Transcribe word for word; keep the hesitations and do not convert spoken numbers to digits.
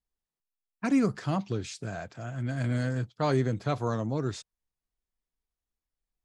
How do you accomplish that? And, and it's probably even tougher on a motorcycle.